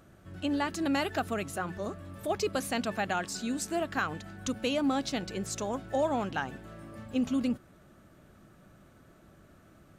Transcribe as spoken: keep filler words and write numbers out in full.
In Latin America, for example, forty percent of adults use their account to pay a merchant in store or online, including